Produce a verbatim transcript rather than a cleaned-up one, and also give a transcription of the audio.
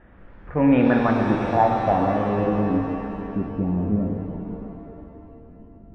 พรุ่งนี้มันวันหยุดครับแต่ไม่หยุดยาวด้วย